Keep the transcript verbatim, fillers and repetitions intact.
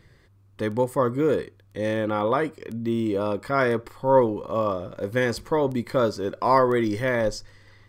They both are good. And I like the uh, Kayak Pro uh, Advanced Pro because it already has